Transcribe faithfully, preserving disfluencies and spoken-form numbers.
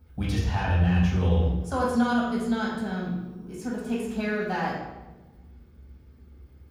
We just have a natural... So it's not, it's not, um, it sort of takes care of that